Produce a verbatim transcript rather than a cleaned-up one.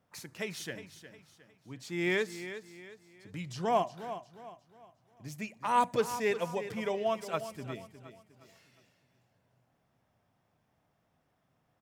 intoxication, which is to be drunk. It is the opposite of what Peter wants us to be.